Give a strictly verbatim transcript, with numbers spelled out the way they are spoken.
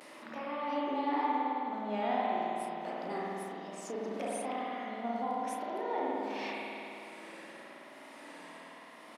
Kahit na anong mangyari, sapat na si Jesus ka sa mga folks naman.